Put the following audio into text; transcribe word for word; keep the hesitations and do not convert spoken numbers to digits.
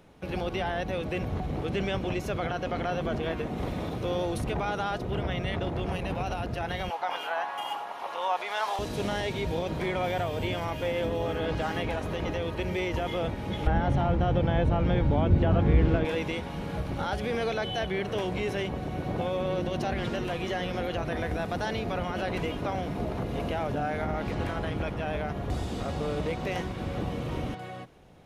मोदी आए थे उस दिन उस दिन भी हम पुलिस से पकड़ाते पकड़ाते बच गए थे। तो उसके बाद आज पूरे महीने दो दो महीने बाद आज जाने का मौका मिल रहा है। तो अभी मैंने बहुत सुना है कि बहुत भीड़ वगैरह हो रही है वहाँ पे और जाने के रास्ते नहीं थे। उस दिन भी जब नया साल था तो नए साल में भी बहुत ज़्यादा भीड़ लग रही थी। आज भी मेरे को लगता है भीड़ तो होगी सही, तो दो चार घंटे लग ही जाएंगे मेरे को जहाँ तक लगता है। पता नहीं, पर वहाँ जाके देखता हूँ कि क्या हो जाएगा, कितना टाइम लग जाएगा, अब देखते हैं।